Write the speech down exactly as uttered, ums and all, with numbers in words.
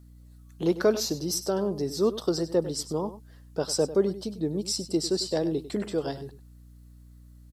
L'école se distingue des autres établissements par sa politique de mixité sociale et culturelle.